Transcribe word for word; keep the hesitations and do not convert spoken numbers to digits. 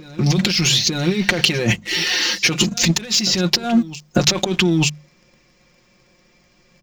вътрешностите, нали, как и да е. Защото в интерес истината, това, което